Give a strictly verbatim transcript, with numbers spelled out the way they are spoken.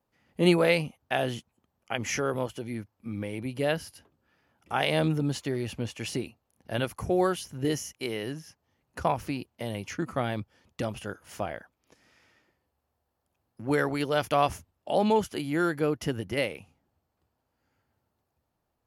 Anyway, as I'm sure most of you maybe guessed, I am the mysterious Mister C. And of course, this is Coffee and a True Crime Dumpster Fire. Where we left off almost a year ago to the day,